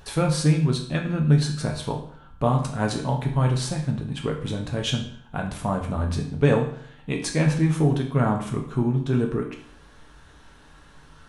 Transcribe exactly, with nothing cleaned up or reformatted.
The first scene was eminently successful, but as it occupied a second in its representation and five lines in the bill, it scarcely afforded ground for a cool and deliberate